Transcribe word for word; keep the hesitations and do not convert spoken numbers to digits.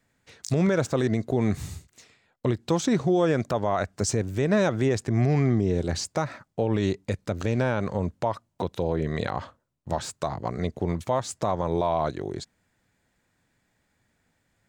Mun mielestä oli, niin kuin, oli tosi huojentavaa, että se Venäjän viesti mun mielestä oli, että Venäjän on pakko toimia vastaavan, niin kuin vastaavan laajuisesti.